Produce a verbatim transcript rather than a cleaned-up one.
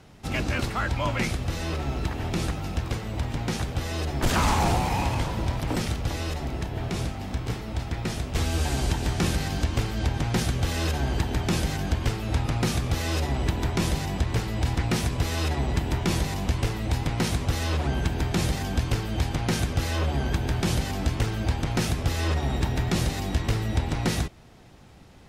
Get this cart moving!